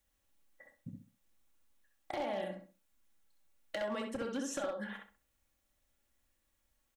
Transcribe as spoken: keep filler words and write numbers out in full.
É, é uma introdução.